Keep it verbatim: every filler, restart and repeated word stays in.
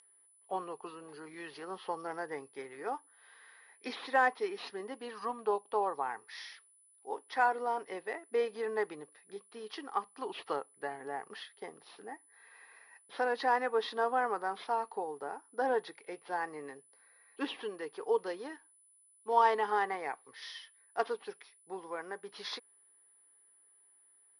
on dokuzuncu yüzyılın sonlarına denk geliyor. İstirate isminde bir Rum doktor varmış. O çağrılan eve beygirine binip gittiği için atlı usta derlermiş kendisine. Saraçhane başına varmadan sağ kolda daracık eczanenin üstündeki odayı muayenehane yapmış. Atatürk Bulvarı'na bitişik